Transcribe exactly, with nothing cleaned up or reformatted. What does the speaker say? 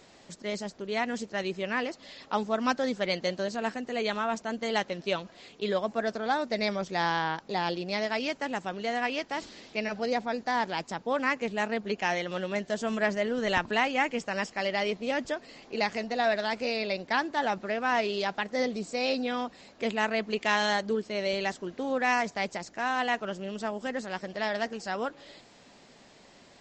postres asturianos y tradicionales a un formato diferente, entonces a la gente le llama bastante la atención. Y luego por otro lado tenemos la, la línea de galletas, la familia de galletas, que no podía faltar la chapona, que es la réplica del monumento Sombras de Luz de la playa, que está en la escalera dieciocho, y la gente la verdad que le encanta, la prueba, y aparte del diseño, que es la réplica dulce de la escultura, está hecha a escala, con los mismos agujeros, a la gente la verdad que el sabor